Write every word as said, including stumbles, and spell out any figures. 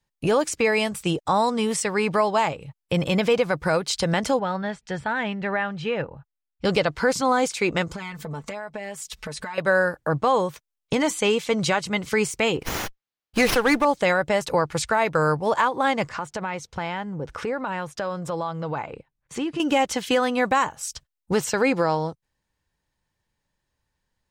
You'll experience the all-new Cerebral Way, an innovative approach to mental wellness designed around you. You'll get a personalized treatment plan from a therapist, prescriber, or both in a safe and judgment-free space. Your Cerebral therapist or prescriber will outline a customized plan with clear milestones along the way, so you can get to feeling your best. With Cerebral,